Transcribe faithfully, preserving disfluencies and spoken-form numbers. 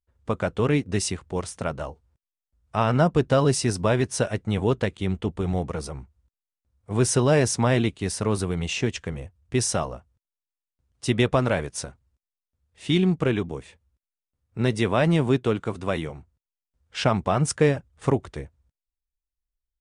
по которой до сих пор страдал. А она пыталась избавиться от него таким тупым образом. Высылая смайлики с розовыми щечками, писала: «Тебе понравится. Фильм про любовь. На диване вы только вдвоем. Шампанское, фрукты.